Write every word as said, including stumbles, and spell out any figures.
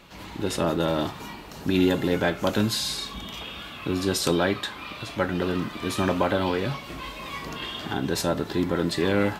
These are the media playback buttons. This is just a light. This button doesn't, there's not a button over here. And these are the three buttons here.